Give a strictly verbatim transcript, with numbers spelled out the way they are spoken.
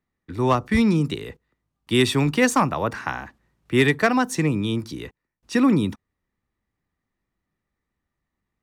Lua Punin de Geshun Kesan Dawatan, Pir Karmatzin Ninki, Jilunin.